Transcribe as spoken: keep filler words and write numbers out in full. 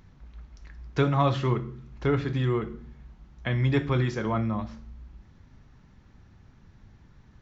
Turnhouse Road Turf City Road and Mediapolis at One North